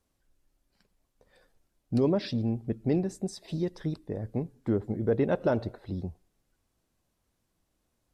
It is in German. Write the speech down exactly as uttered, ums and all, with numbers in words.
Nur Maschinen mit mindestens vier Triebwerken dürfen über den Atlantik fliegen.